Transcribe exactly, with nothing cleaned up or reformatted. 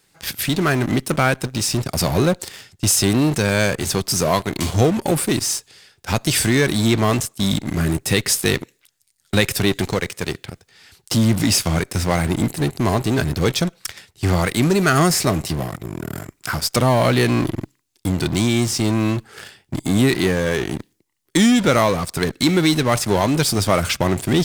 viele meiner Mitarbeiter, die sind, also alle, die sind äh, sozusagen im Homeoffice. Da hatte ich früher jemand, die meine Texte lektoriert und korrektoriert hat. Die, das war, das war eine Internetnomadin, eine Deutsche, die war immer im Ausland, die war in äh, Australien, in Indonesien, in, äh, überall auf der Welt. Immer wieder war sie woanders und das war auch spannend für mich.